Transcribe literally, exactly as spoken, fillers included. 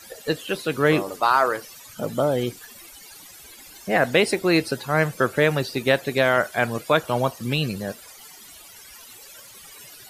it's just a great coronavirus. Oh boy. Yeah, basically it's a time for families to get together and reflect on what the meaning is.